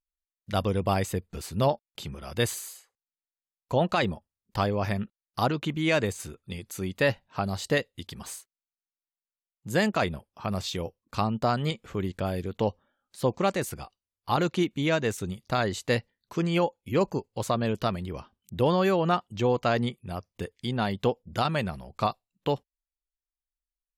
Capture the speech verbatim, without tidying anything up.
ダブルバイセップスの木村です。今回も対話編アルキビアデスについて話していきます。前回の話を簡単に振り返ると、ソクラテスがアルキビアデスに対して国をよく治めるためにはどのような状態になっていないとダメなのかと、